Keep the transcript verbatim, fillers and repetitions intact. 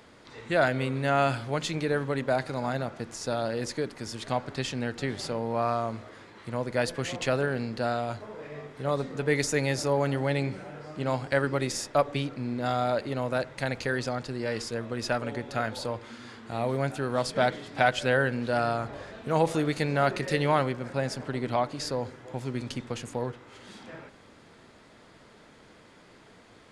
Yeah, I mean, uh, once you can get everybody back in the lineup, it's uh, it's good because there's competition there too. So, um, you know, the guys push each other, and uh, you know, the, the biggest thing is though when you're winning, you know, everybody's upbeat, and uh, you know that kind of carries on to the ice. Everybody's having a good time. So, uh, we went through a rough patch, patch there, and uh, you know, hopefully we can uh, continue on. We've been playing some pretty good hockey, so hopefully we can keep pushing forward.